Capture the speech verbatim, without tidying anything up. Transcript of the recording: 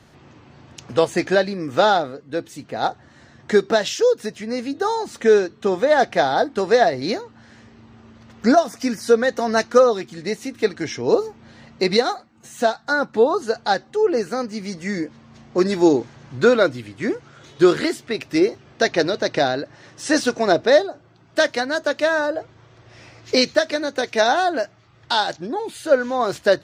dans ces klalim vav de Psika, que Pachout, c'est une évidence que Tové Akal, Tové Ahir, lorsqu'ils se mettent en accord et qu'ils décident quelque chose, eh bien, ça impose à tous les individus, au niveau de l'individu, de respecter Takanot Akal. C'est ce qu'on appelle Takanat Akal. Et Takanat Akal a non seulement un statut